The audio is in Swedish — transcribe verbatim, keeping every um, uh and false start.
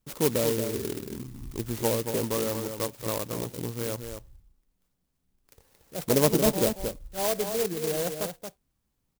trodde i, i försvaret till en början med framförkladen, måste man säga. Men det var inte bättre. Ja, det blev ju det. Jag